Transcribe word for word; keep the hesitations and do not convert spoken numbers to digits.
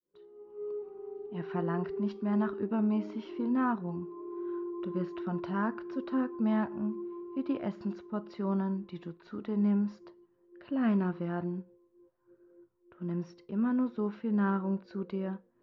Er verlangt nicht mehr nach übermäßig viel Nahrung. Du wirst von Tag zu Tag merken, wie die Essensportionen, die du zu dir nimmst, kleiner werden. Du nimmst immer nur so viel Nahrung zu dir,